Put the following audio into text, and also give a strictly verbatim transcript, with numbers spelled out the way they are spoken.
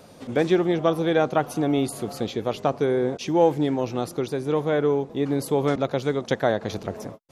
Będzie również bardzo wiele atrakcji na miejscu, w sensie warsztaty, siłownie, można skorzystać z roweru. Jednym słowem, dla każdego czeka jakaś atrakcja.